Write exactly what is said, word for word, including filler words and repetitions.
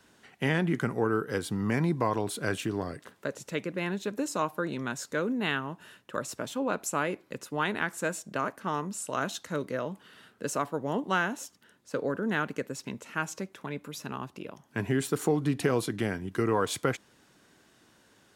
And you can order as many bottles as you like. But to take advantage of this offer, you must go now to our special website. It's wineaccess.com slash Cogill. This offer won't last, so order now to get this fantastic twenty percent off deal. And here's the full details again. You go to our special